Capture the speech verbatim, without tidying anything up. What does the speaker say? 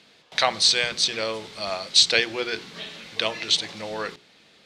common sense, you know, uh, stay with it. Don't just ignore it.